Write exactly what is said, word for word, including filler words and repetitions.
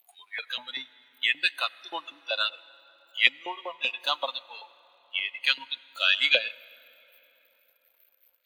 Courier company എന്റെ കത്ത് കൊണ്ടുവന്ന് തരാതെ എന്നോട് വന്ന് എടുക്കാൻ പറഞ്ഞപ്പോ എനിക്കങ്ങോട്ട് കലി കയറി.